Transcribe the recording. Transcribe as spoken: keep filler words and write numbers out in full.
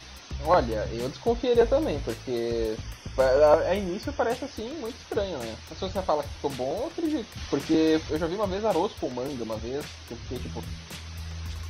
Olha, eu desconfiaria também, porque a início parece assim muito estranho, né? Se você fala que ficou bom, eu acredito. Porque eu já vi uma vez arroz com manga, uma vez, que eu fiquei tipo,